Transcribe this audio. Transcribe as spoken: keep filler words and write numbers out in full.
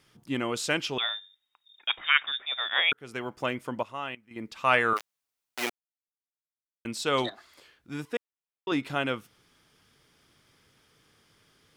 you know, essentially because they were playing from behind the entire, and so yeah. the thing really kind of